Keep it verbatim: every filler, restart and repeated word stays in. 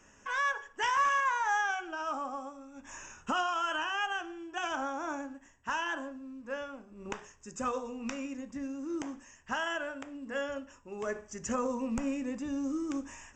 Lord, I done done, I done done what you told me to do. I done done what you told me to do.